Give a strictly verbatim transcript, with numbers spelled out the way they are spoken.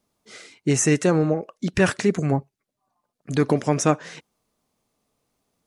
Et ça a été un moment hyper clé pour moi de comprendre ça.